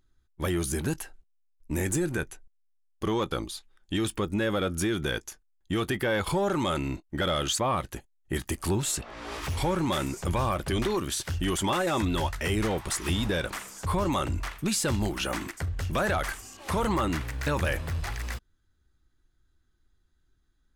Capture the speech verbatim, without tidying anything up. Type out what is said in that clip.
Vai jūs dzirdat? Nedzirdat? Protams, jūs pat nevarat dzirdēt, jo tikai Horman garāžas vārti ir tik klusi. Horman vārti un durvis jūsu mājām no Eiropas līdera. Horman visam mūžam. Vairāk Horman L V.